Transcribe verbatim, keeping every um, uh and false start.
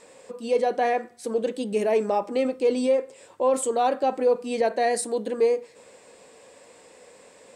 किया जाता है समुद्र की गहराई मापने के लिए, और सोनार का प्रयोग किया जाता है समुद्र में